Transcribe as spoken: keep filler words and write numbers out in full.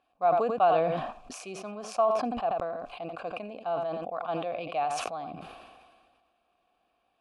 Rub with butter, season with salt and pepper, and cook in the oven or under a gas flame.